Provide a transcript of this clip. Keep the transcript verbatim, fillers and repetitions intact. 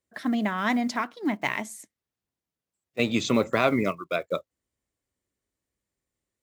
coming on and talking with us. Thank you so much for having me on, Rebecca.